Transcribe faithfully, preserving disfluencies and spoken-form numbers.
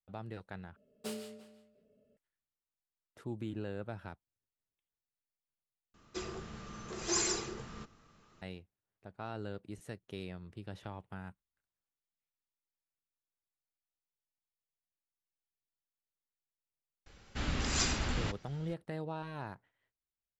อัลบั้มเดียวกันนะ To Be Love อะครับไอแล้วก็ Love is a Game พี่ก็ชอบมาก โหต้องเรียกได้ว่า